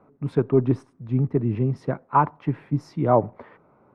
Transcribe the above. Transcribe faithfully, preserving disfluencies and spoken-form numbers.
do setor de, de inteligência artificial.